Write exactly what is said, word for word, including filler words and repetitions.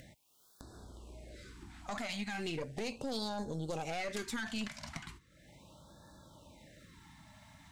Okay, you're gonna need a big pan, and you're gonna add your turkey.